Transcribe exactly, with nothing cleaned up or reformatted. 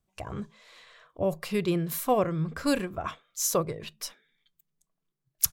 och hur din formkurva såg ut.